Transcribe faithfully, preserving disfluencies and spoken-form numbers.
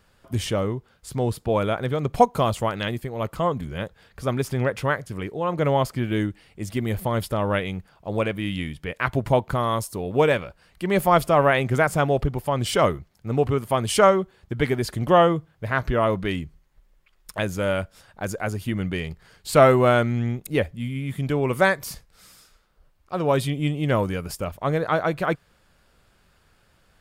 the show, small spoiler. And if you're on the podcast right now and you think, well, I can't do that because I'm listening retroactively, all I'm going to ask you to do is give me a five-star rating on whatever you use, be it Apple Podcasts or whatever. Give me a five-star rating because that's how more people find the show. And the more people that find the show, the bigger this can grow, the happier I will be as a, as, as a human being. So, um, yeah, you, you can do all of that. Otherwise, you, you, you know all the other stuff. I'm gonna, I, I, I